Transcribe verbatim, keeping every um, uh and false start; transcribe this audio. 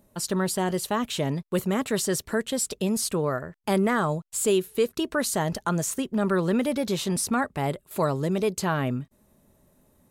customer satisfaction with mattresses purchased in-store. And now, save fifty percent on the Sleep Number Limited Edition Smart Bed for a limited time.